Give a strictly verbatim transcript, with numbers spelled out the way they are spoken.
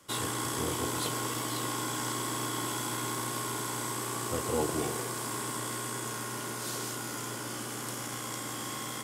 Попробуем.